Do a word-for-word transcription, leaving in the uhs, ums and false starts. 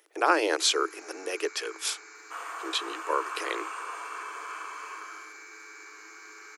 And I answer in the negative, continued Barbicane.